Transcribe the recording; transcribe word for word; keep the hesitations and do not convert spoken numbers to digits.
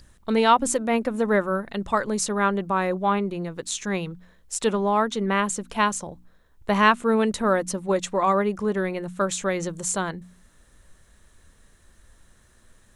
On the opposite bank of the river, and partly surrounded by a winding of its stream, stood a large and massive castle, the half-ruined turrets of which were already glittering in the first rays of the sun.